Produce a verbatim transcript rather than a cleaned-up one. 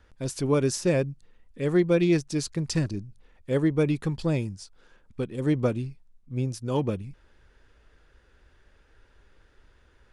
As to what is said, everybody is discontented, everybody complains, but everybody means nobody.